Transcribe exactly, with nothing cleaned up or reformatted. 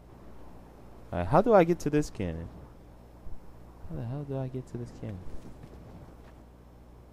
Alright, how do I get to this cannon? How the hell do I get to this cannon?